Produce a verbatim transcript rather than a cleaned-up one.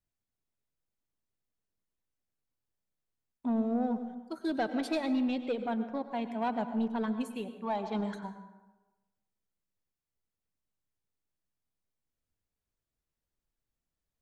อ๋อก็คือแบบไม่ใช่อนิเมะเตะบอลทั่วไปแต่ว่าแบบมีพลังพิเศษด้วยใช่ไหมคะ